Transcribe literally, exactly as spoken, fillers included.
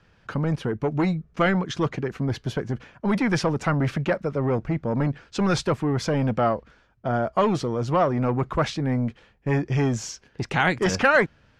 come into it. But we very much look at it from this perspective, and we do this all the time. We forget that they're real people. I mean, some of the stuff we were saying about uh, Ozil as well, you know, we're questioning his his, his character. His character.